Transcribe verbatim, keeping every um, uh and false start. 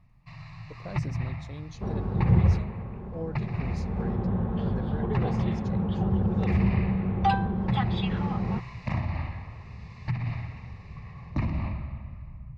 The prices may change at an increasing or decreasing rate when the characteristics change. 잠시 후